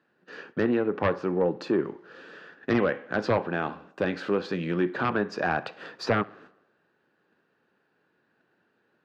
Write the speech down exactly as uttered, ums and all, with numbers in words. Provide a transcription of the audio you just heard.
Many other parts of the world too. Anyway, that's all for now. Thanks for listening. You leave comments at sound